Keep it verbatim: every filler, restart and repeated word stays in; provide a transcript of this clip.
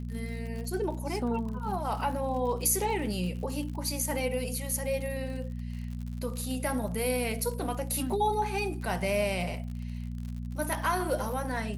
うーん、そうでもこれかそう。らあのイスラエルにお引っ越しされる移住されると聞いたので、ちょっとまた気うん。候の変化でまた合う合わない